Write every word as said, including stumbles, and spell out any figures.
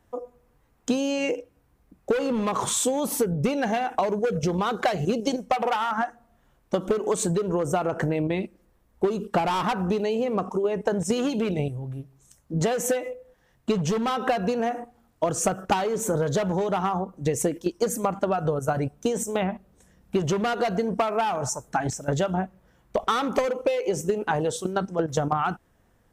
कि कोई मखसूस दिन है और वो जुमा का ही दिन पड़ रहा है, तो फिर उस दिन रोजा रखने में कोई कराहत भी नहीं है, मकरूह तंजीही भी नहीं होगी। जैसे कि जुमा का दिन है और सत्ताईस रजब हो रहा हो, जैसे कि इस मर्तबा दो हजार इक्कीस में है कि जुमा का दिन पड़ रहा है और सत्ताईस रजब है, तो आमतौर पे इस दिन अहले सुन्नत वल जमात